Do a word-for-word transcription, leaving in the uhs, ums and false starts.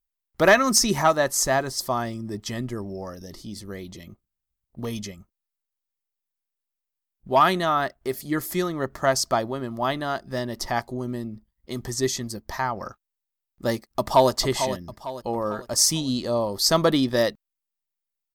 But I don't see how that's satisfying the gender war that he's raging, waging. Why not, if you're feeling repressed by women, why not then attack women in positions of power? Like a politician a poli- a poli- or a C E O, somebody that